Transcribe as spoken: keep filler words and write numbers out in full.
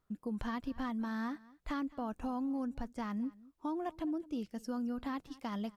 กุมภาที่ผ่านมาท่านปอท้องโงนพระจันทร์ห้องรัฐมนตรีกระทรวงโยธาธิการและ